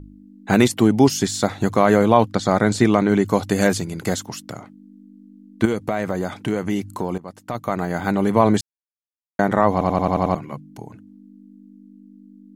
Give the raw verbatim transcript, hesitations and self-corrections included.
Hän istui bussissa, joka ajoi Lauttasaaren sillan yli kohti Helsingin keskustaa. Työpäivä ja työviikko olivat takana ja hän oli valmis rauhan loppuun.